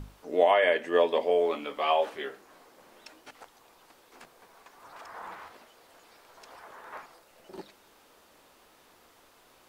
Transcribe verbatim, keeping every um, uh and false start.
why I drilled a hole in the valve here.